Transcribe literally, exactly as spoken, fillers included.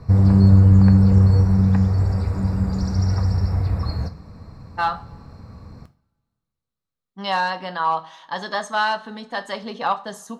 Ja. Ja, genau. Also, das war für mich tatsächlich auch das